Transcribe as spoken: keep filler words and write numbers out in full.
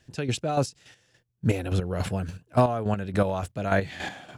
Tell your spouse, man, it was a rough one. Oh, I wanted to go off, but I,